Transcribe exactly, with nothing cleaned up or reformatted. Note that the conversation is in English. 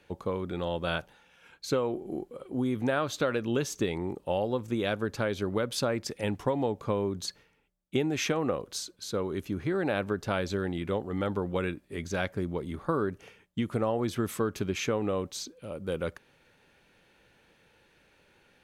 code and all that. So we've now started listing all of the advertiser websites and promo codes in the show notes. So if you hear an advertiser and you don't remember what it, exactly what you heard, you can always refer to the show notes uh, that